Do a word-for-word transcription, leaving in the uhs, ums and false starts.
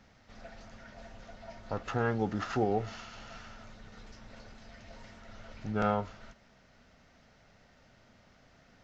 our pairing will be full. Now